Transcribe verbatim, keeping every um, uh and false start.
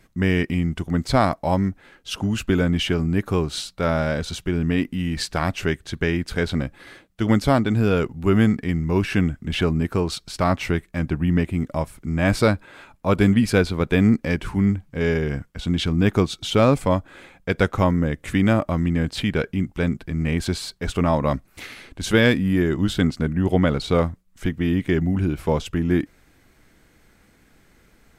med en dokumentar om skuespilleren Nichelle Nichols, der altså spillede med i Star Trek tilbage i tresserne. Dokumentaren den hedder Women in Motion, Nichelle Nichols, Star Trek and the Remaking of NASA, og den viser altså, hvordan at hun, øh, altså Nichelle Nichols, sørgede for, at der kom øh, kvinder og minoriteter ind blandt øh, N A S A's astronauter. Desværre i øh, udsendelsen af Den Nye Rumalder, så fik vi ikke øh, mulighed for at spille